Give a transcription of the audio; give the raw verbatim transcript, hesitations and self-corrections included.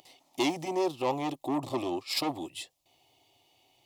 এই দিনের রঙের কোড হলো সবুজ।